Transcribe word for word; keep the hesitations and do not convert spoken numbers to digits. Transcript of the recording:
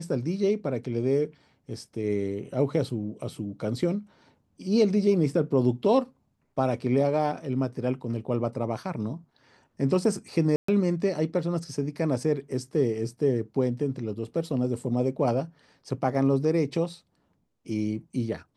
al D J para que le dé este, auge a su, a su canción, y el D J necesita al productor para que le haga el material con el cual va a trabajar, ¿no? Entonces, generalmente hay personas que se dedican a hacer este, este puente entre las dos personas de forma adecuada, se pagan los derechos y, y ya.